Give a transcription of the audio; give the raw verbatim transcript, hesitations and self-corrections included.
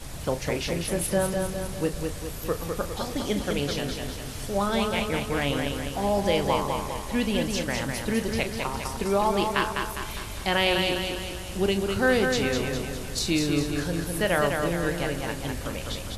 filtration system with, with, with for, for all the information flying at your brain all day long, through the Instagrams, through the TikToks, through all the apps. And I would encourage you to consider where you're getting that information.